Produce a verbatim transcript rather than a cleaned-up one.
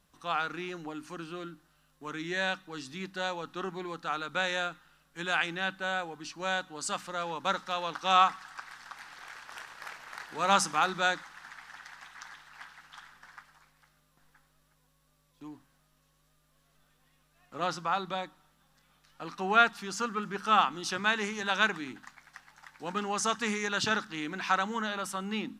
قاع الريم والفرزل ورياق وجديدة وتربل وتعلباية إلى عيناتة وبشوات وصفرة وبرقة والقاع وراس بعلبك. شو؟ راس بعلبك. القوات في صلب البقاع من شماله إلى غربه ومن وسطه إلى شرقه، من حرمونة إلى صنين،